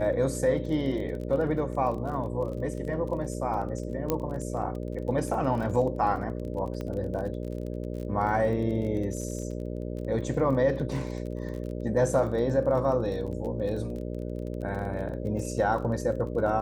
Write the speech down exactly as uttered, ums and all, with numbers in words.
Eu sei que toda vida eu falo, não, vou, mês que vem eu vou começar, mês que vem eu vou começar. Começar não, né? Voltar, né? Pro boxe, na verdade. Mas eu te prometo que, que dessa vez é pra valer. Eu vou mesmo é, iniciar, comecei a procurar